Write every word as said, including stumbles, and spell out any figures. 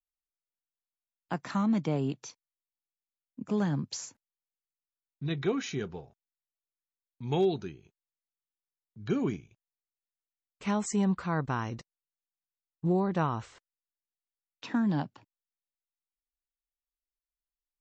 accommodate, glimpse, negotiable, moldy, gooey, calcium carbide, ward off, turnip.